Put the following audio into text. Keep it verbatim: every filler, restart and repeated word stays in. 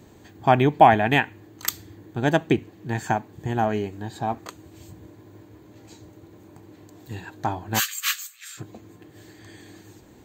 พอนิ้วปล่อยแล้วเนี่ยมันก็จะปิดนะครับให้เราเองนะครับเป่านะ